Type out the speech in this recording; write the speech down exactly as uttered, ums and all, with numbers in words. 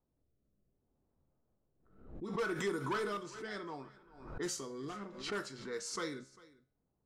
We better get a great understanding on it. It's a lot of churches that say